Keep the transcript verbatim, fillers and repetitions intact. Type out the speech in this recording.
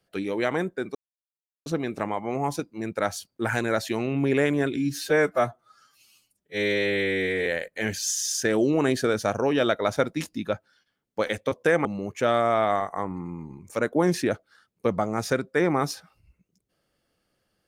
Y obviamente, entonces, mientras más vamos a hacer, mientras la generación millennial y Z eh, eh, se une y se desarrolla en la clase artística, pues estos temas, mucha um, frecuencia, pues van a ser temas